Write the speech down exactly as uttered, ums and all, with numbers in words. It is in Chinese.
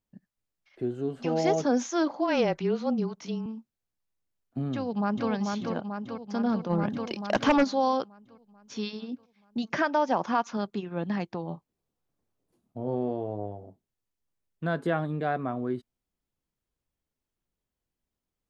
比如有些说，城市会耶，比如说牛津，就嗯，蛮多人骑的，真的很多人骑。呃他们说骑，你看到脚踏车比人还多。哦，那这样应该蛮危险。